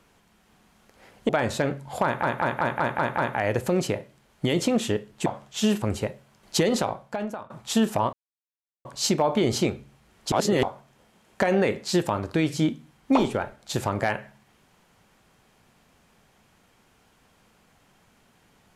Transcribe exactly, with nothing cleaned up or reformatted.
半生患癌癌癌癌癌癌癌的风险，年轻时就要知风险，减少肝脏脂肪细胞变性，减少肝内脂肪的堆积，逆转脂肪肝。